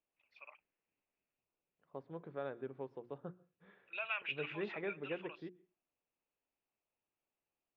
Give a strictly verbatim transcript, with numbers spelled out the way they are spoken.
صراحه. خلاص ممكن فعلا اديله فرصه، صح. لا لا مش بس اديله في فرصه، حاجات اديله بجد فرص. كتير.